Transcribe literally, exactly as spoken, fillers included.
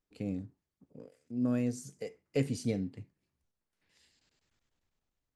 que no es eh, eficiente.